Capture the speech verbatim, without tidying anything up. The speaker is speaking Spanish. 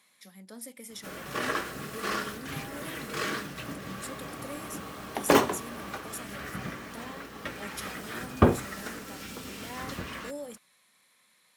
Entonces, qué sé yo, durante una hora nosotros tres quizás haciendo las cosas de la facultad o charlando sobre algo particular o